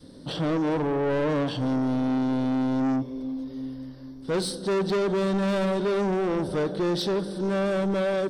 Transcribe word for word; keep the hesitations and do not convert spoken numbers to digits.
أرحم الراحمين فاستجبنا له فكشفنا ما